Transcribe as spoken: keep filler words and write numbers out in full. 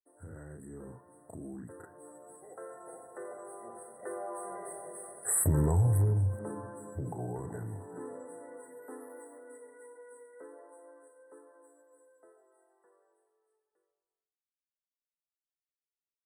have your культ. С Новым годом!